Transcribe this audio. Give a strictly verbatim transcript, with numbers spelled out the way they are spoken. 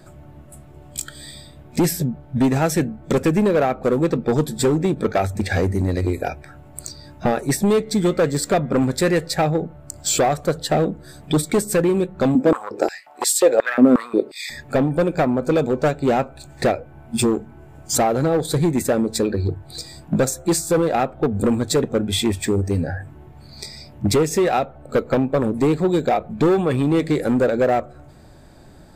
इस विधा से प्रतिदिन अगर आप करोगे तो बहुत जल्दी प्रकाश दिखाई देने लगेगा आप। हाँ, इसमें एक चीज होता है, जिसका ब्रह्मचर्य अच्छा हो, स्वास्थ्य अच्छा हो, तो उसके शरीर में कंपन होता है, इससे घबराना नहीं है। कंपन का मतलब होता है कि आपका जो साधना वो सही दिशा में चल रही है। बस इस समय आपको ब्रह्मचर्य पर विशेष जोर देना है। जैसे आपका कंपन हो, देखोगे कि आप दो महीने के अंदर अगर आप